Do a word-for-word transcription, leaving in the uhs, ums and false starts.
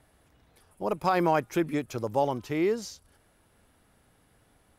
I want to pay my tribute to the volunteers,